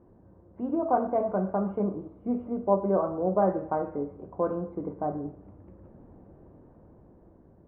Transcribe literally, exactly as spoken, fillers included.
Video content consumption is hugely popular on mobile devices, according to the study.